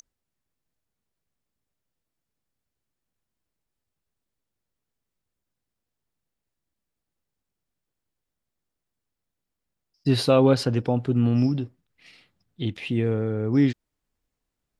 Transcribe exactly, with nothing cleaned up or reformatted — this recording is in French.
C'est ça, ouais, ça dépend un peu de mon mood. Et puis, euh, oui,